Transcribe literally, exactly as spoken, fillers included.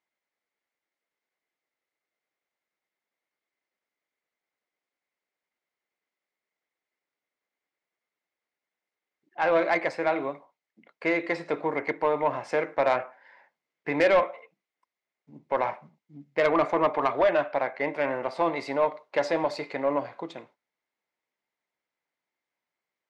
Algo, hay que hacer algo. ¿Qué, qué se te ocurre? ¿Qué podemos hacer para, primero, por la, de alguna forma por las buenas, para que entren en razón? Y si no, ¿qué hacemos si es que no nos escuchan?